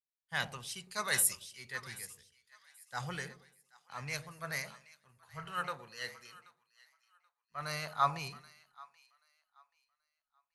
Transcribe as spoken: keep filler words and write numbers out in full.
হ্যাঁ, তো শিক্ষা পাইছি, এটা ঠিক আছে। তাহলে আমি এখন মানে ঘটনাটা বলি। একদিন মানে আমি